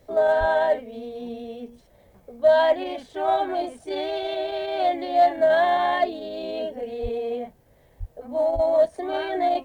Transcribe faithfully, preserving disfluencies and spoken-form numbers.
славить, в большом силе на игре, в осмины